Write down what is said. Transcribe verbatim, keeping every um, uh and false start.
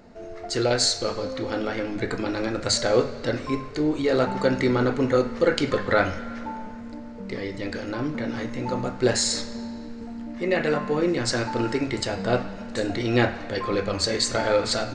Jelas bahwa Tuhanlah yang memberi kemenangan atas Daud, dan itu ia lakukan dimanapun Daud pergi berperang. Di ayat yang keenam dan ayat yang keempat belas. Ini adalah poin yang sangat penting dicatat dan diingat baik oleh bangsa Israel saat